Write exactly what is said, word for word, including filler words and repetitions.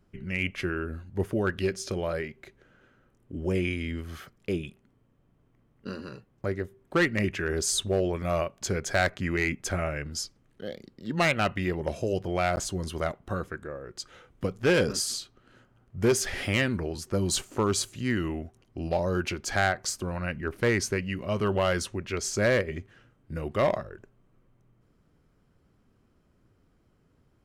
nature before it gets to like wave eight. Mm-hmm. Like if great nature has swollen up to attack you eight times, you might not be able to hold the last ones without perfect guards. But this, this handles those first few large attacks thrown at your face that you otherwise would just say, no guard.